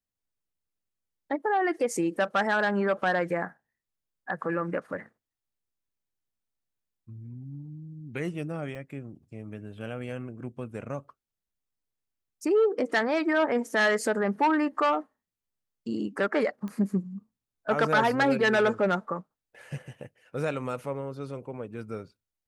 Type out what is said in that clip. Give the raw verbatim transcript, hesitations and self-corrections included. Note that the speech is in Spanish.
Es probable que sí, capaz habrán ido para allá, a Colombia, pues. Mm, ve, yo no sabía que, que en Venezuela habían grupos de rock. Sí, están ellos, está Desorden Público y creo que ya. O Ah, o capaz sea, hay más solo y yo no los ellos. conozco. O sea, los más famosos son como ellos dos.